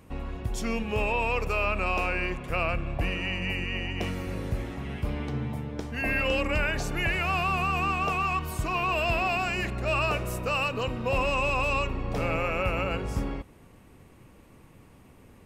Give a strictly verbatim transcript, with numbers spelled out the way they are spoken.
to more than I can be. You raise me up so I can stand on mountains.